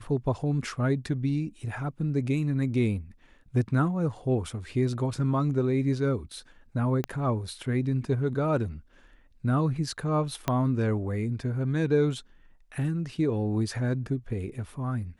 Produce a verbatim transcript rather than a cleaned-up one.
Pahom tried to be, it happened again and again, that now a horse of his got among the lady's oats, now a cow strayed into her garden, now his calves found their way into her meadows, and he always had to pay a fine.